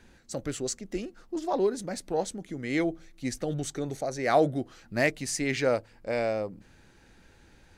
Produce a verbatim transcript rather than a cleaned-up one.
São pessoas que têm os valores mais próximos que o meu, que estão buscando fazer algo, né, que seja... É,